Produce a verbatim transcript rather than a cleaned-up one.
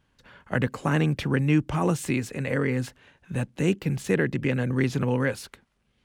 are declining to renew policies in areas that they consider to be an unreasonable risk.